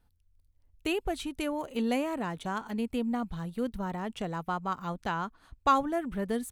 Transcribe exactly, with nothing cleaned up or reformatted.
તે પછી તેઓ ઇલૈયારાજા અને તેમના ભાઈઓ દ્વારા ચલાવવામાં આવતા પાવલર બ્રધર્સ